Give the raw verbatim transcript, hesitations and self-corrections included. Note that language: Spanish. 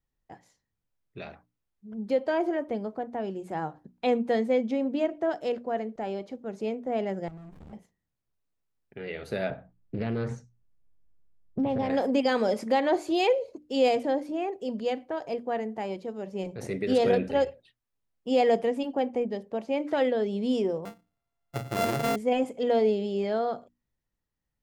Claro. Yo todo eso lo tengo contabilizado. Entonces yo invierto el cuarenta y ocho por ciento de las ganancias. Eh, o sea, ganas, o Me sea, gano, digamos, gano cien y de esos cien invierto el cuarenta y ocho por así ciento empiezas y el cuarenta otro, y ocho. y el otro cincuenta y dos por ciento lo divido. Ujú. Entonces lo divido